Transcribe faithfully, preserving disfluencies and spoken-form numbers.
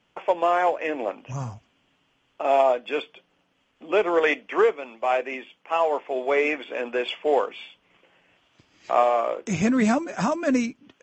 half a mile inland. Wow. Uh, just literally driven by these powerful waves and this force. Uh, Henry, how how many